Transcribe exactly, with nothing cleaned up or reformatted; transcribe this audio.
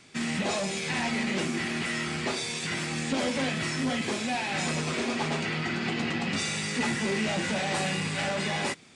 No agony, so went away from that.